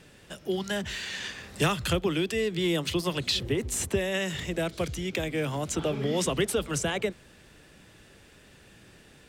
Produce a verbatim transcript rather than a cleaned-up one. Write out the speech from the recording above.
Ohne ja, Köbo Lüde, wie am Schluss noch ein bisschen geschwitzt äh, in der Partie gegen H C Davos. Aber jetzt darf man sagen,